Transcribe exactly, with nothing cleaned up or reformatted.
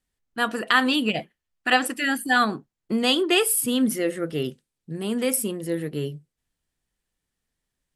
Não, pois- amiga, pra você ter noção, nem The Sims eu joguei. Nem The Sims eu joguei.